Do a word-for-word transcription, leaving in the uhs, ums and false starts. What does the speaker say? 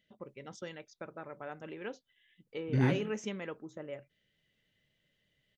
porque no soy una experta reparando libros, eh, uh-huh. ahí recién me lo puse a leer.